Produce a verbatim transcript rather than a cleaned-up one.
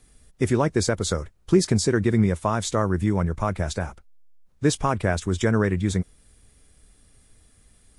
If you like this episode, please consider giving me a five-star review on your podcast app. This podcast was generated using